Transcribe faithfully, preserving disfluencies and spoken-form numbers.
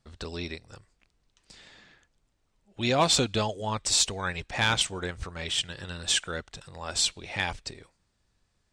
of deleting them. We also don't want to store any password information in a script unless we have to.